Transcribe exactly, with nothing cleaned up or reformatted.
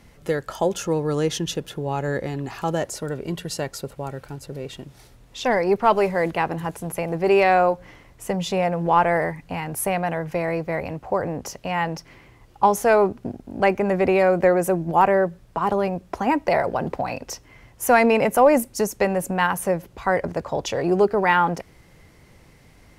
their cultural relationship to water and how that sort of intersects with water conservation. Sure, you probably heard Gavin Hudson say in the video, Tsimshian water and salmon are very, very important. And also, like in the video, there was a water bottling plant there at one point. So I mean, it's always just been this massive part of the culture. You look around